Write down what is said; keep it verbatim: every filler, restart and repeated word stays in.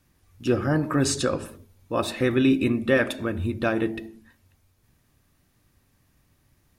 Johann Christoph was heavily in debt when he died at